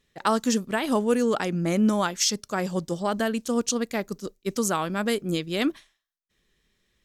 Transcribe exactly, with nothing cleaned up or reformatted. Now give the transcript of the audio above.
Ale akože vraj hovoril aj meno, aj všetko, aj ho dohľadali toho človeka, ako to, je to zaujímavé, neviem.